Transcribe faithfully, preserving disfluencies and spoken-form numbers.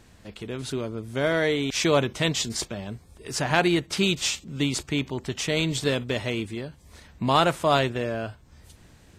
Executives who have a very short attention span. So how do you teach these people to change their behavior, modify their